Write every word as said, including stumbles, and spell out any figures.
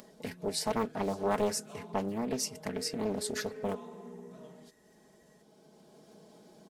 expulsaron a los guardias españoles y establecieron los suyos propios.